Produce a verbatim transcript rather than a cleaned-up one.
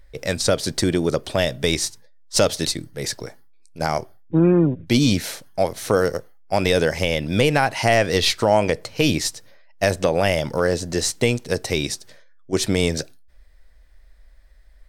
and substitute it with a plant-based substitute, basically. Now, mm. beef, for on the other hand, may not have as strong a taste as the lamb or as distinct a taste, which means